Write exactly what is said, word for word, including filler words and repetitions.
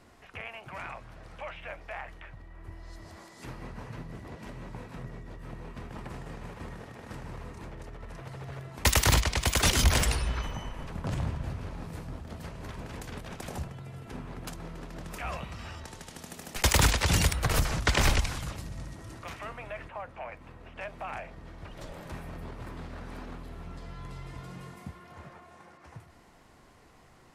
Gaining ground. Push them back. Confirming next hardpoint. Stand by.